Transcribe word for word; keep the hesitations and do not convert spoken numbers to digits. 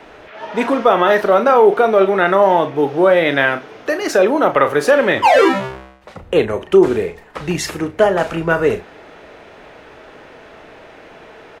Disculpa, maestro, andaba buscando alguna notebook buena. ¿Tenés alguna para ofrecerme? En octubre, disfruta la primavera.